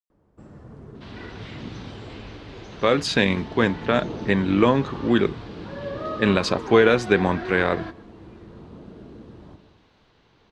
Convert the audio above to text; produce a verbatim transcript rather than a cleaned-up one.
El festival se encuentra en Longueuil, en las afueras de Montreal.